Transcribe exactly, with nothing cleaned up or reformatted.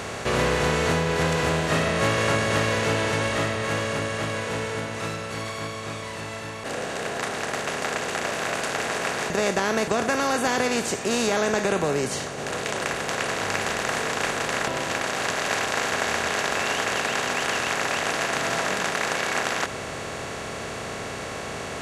Dve dame, Gordana Lazarević i Jelena Grbović.